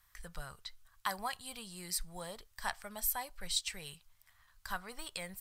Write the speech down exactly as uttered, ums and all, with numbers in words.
the boat. I want you to use wood cut from a cypress tree. Cover the ends